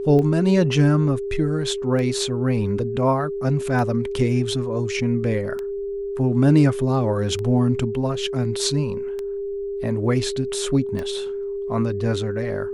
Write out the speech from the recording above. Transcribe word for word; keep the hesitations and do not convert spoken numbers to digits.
Full many a gem of purest ray serene the dark, unfathomed caves of ocean bear. Full many a flower is born to blush unseen, and waste its sweetness on the desert air.